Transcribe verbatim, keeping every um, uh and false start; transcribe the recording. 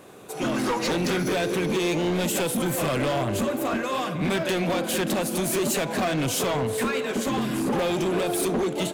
In dem Battle gegen mich hast du verloren. Schon verloren. Mit dem Watchshit hast du sicher keine Chance. Keine Chance. Bro, du läufst so wirklich